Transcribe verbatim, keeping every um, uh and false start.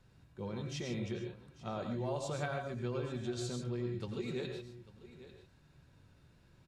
Go in and change it. Uh, you also have the ability to just simply delete it